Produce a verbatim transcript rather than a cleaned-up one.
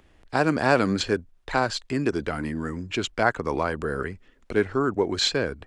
Adam Adams had passed into the dining room just back of the library, but had heard what was said.